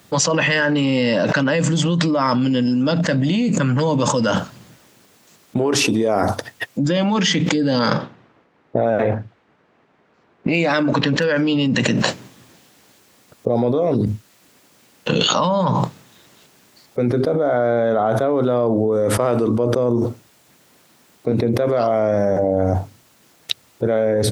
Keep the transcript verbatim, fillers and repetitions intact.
مصالح يعني، كان اي فلوس بتطلع من المكتب ليه كان هو بياخدها مرشد يعني. زي مرشد كده. ايوه. ايه يا عم كنت متابع مين انت كده؟ رمضان. اه كنت متابع العتاولة وفهد البطل، كنت متابع